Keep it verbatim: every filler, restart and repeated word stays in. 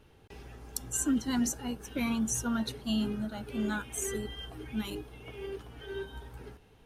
Sometimes I experience so much pain that I cannot sleep at night.